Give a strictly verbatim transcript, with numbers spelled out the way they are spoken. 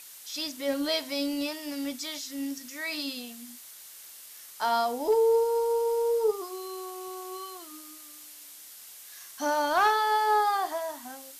She's been living in the magician's dream. Ah, uh, woo. Ah, ah, ah.